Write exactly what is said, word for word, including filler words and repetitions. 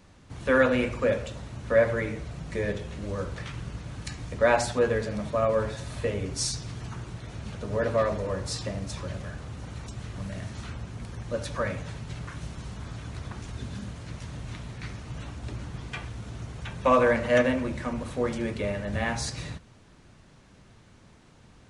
thoroughly equipped for every good work. The grass withers and the flower fades, but the word of our Lord stands forever. Amen. Let's pray. Father in heaven, we come before you again and ask